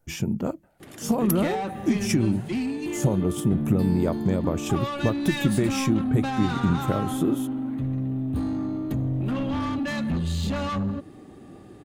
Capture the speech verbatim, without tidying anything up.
dışında. Sonra üç yıl sonrasının planını yapmaya başladık. Baktık ki beş yıl pek bir imkansız.